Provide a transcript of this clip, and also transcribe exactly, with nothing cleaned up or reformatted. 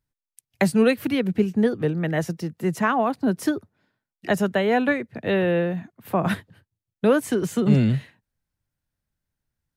Altså nu er det ikke, fordi jeg vil pille det ned, vel, men altså, det, det tager jo også noget tid. Altså, da jeg løb øh, for noget tid siden, mm.